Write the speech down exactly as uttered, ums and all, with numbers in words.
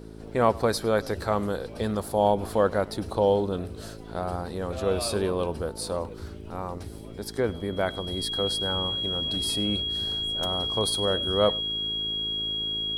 You know, a place we like to come in the fall before it got too cold and, uh, you know, enjoy the city a little bit. So um, it's good being back on the East Coast now, you know, D C, uh, close to where I grew up.